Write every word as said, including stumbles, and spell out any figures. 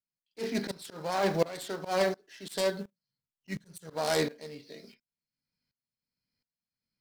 If you can survive what I survived, she said, you can survive anything.